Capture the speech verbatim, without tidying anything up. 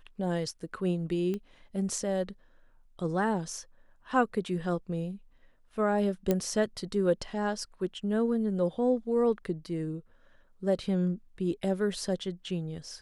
scrutinized the queen bee, and said, "Alas, how could you help me? For I have been set to do a task which no one in the whole world could do, let him be ever such a genius."